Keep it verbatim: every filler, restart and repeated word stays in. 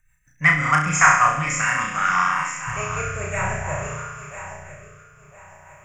ในเมื่อวันที่สามเมษายนนี้มาเป็นเก็บตัวอย่างแล้วเกิด